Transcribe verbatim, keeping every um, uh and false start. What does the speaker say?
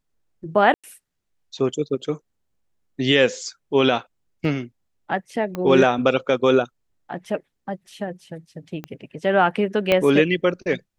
बर्फ। सोचो सोचो। यस। ओला। हम्म। अच्छा गोला। ओला, बर्फ का गोला। अच्छा अच्छा अच्छा अच्छा, ठीक है ठीक है, चलो आखिर तो गैस कर। ओले नहीं पड़ते।